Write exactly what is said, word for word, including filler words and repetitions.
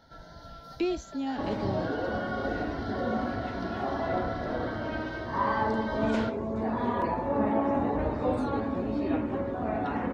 Песня Эдуарда.